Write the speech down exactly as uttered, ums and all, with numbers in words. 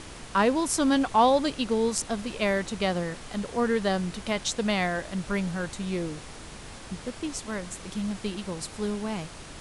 I will summon all the eagles of the air together, and order them to catch the mare and bring her to you." And with these words the king of the eagles flew away.